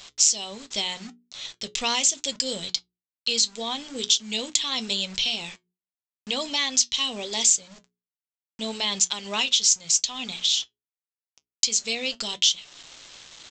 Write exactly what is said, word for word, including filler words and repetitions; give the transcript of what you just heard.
So, then, the prize of the good is one which no time may impair, no man's power lessen, no man's unrighteousness tarnish. 'Tis very Godship.